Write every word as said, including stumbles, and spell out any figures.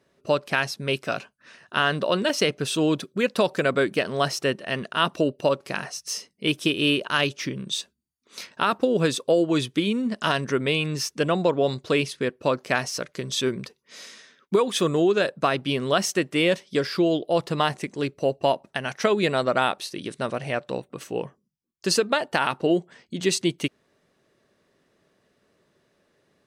Podcast Maker. And on this episode, we're talking about getting listed in Apple Podcasts, aka iTunes. Apple has always been and remains the number one place where podcasts are consumed. We also know that by being listed there, your show will automatically pop up in a trillion other apps that you've never heard of before. To submit to Apple, you just need to